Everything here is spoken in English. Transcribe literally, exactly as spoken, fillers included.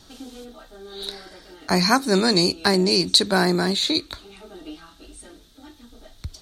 I have the money I need to buy my sheep.